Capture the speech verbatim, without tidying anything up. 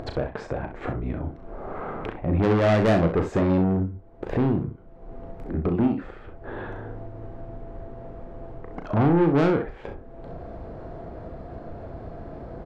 expects that from you. And here we are again with the same theme, belief. Only worth